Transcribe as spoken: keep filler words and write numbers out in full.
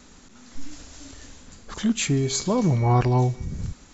включи славу марлоу